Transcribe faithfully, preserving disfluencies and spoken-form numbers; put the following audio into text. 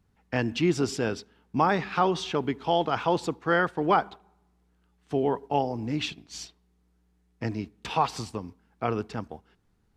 And Jesus says, my house shall be called a house of prayer for what? For all nations. And he tosses them out of the temple.